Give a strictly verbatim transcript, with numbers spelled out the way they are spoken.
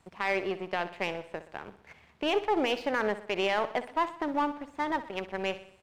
entire EasyDog training system. The information on this video is less than one percent of the information